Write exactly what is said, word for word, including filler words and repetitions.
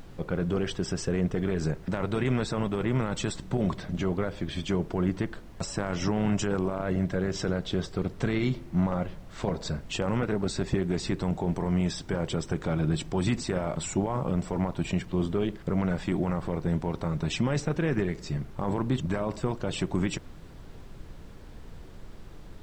care dorește să se reintegreze. Dar dorim noi sau nu dorim, în acest punct geografic și geopolitic se ajunge la interesele acestor trei mari forțe. Și anume trebuie să fie găsit un compromis pe această cale. Deci poziția S U A în formatul cinci plus doi rămâne a fi una foarte importantă. Și mai este a treia direcție. Am vorbit de altfel ca și cu vice